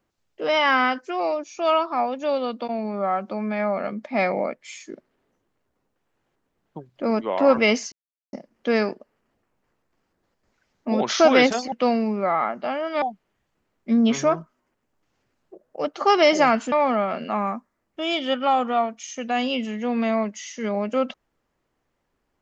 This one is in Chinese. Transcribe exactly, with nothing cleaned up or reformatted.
对啊，就说了好久的动物园儿都没有人陪我去，动对我物园儿，特别喜，对跟我我特别说一声。喜动物园儿，但是呢，嗯你说嗯哼。我特别哦，想去动物园呢，就一直闹着要去，但一直就没有去，我就